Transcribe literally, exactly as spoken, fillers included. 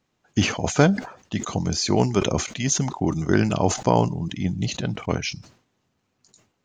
Ich hoffe, die Kommission wird auf diesem guten Willen aufbauen und ihn nicht enttäuschen.